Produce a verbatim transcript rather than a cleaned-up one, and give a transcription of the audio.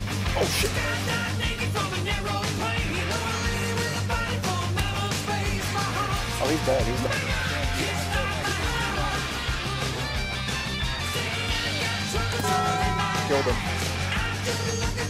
Oh shit. Oh, he's dead, he's dead. Killed him.